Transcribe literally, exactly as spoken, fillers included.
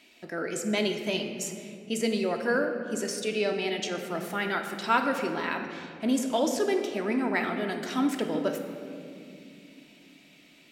Gallagher is many things. He's a New Yorker, he's a studio manager for a fine art photography lab, and he's also been carrying around an uncomfortable but